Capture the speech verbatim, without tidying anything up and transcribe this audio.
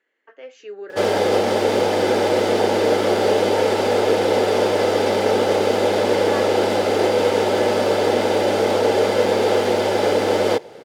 și ură.